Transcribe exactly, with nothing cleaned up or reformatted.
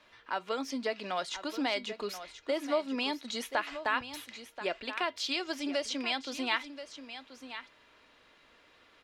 Avanço em diagnósticos Avanço médicos, diagnósticos desenvolvimento, médicos de startups, desenvolvimento de startups e aplicativos e investimentos em arte.